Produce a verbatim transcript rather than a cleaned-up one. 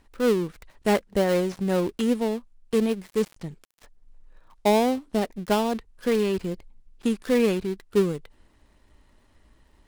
proved that there is no evil in existence. All that God created, he created good.